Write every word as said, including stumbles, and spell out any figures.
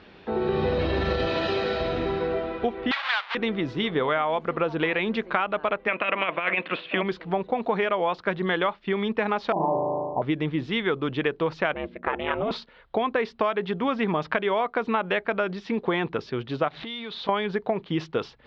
O filme A Vida Invisível é a obra brasileira indicada para tentar uma vaga entre os filmes que vão concorrer ao Oscar de melhor filme internacional. A Vida Invisível, do diretor cearense Karim Anus, conta a história de duas irmãs cariocas na década de cinquenta, seus desafios, sonhos e conquistas.